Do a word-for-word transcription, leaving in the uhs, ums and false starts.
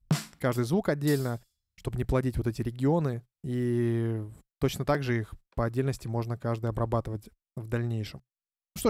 каждый звук отдельно, чтобы не плодить вот эти регионы. И точно так же их по отдельности можно каждый обрабатывать в дальнейшем. Ну что ж,